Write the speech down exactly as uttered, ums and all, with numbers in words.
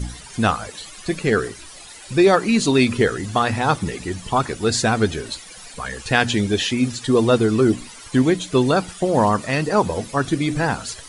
Knives to carry. They are easily carried by half-naked, pocketless savages by attaching the sheaths to a leather loop through which the left forearm and elbow are to be passed.